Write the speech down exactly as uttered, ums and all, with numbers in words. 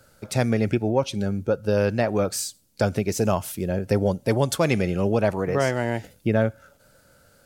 ten million people watching them, but the networks don't think it's enough. You know, they want they want twenty million or whatever it is. Right, right, right. You know,